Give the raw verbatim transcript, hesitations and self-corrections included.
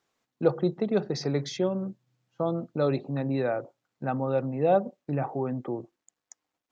Los criterios de selección son la originalidad, la modernidad y la juventud.